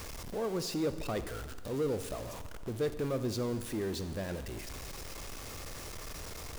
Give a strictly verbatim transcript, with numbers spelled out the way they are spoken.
Or was he a piker, a little fellow, the victim of his own fears and vanities?